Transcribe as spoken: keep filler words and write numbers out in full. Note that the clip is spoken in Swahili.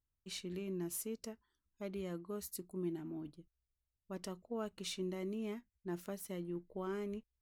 ishirini na sita hadi Agosti kumi na moja. Watakuwa wakishindania nafasi ya jukwaani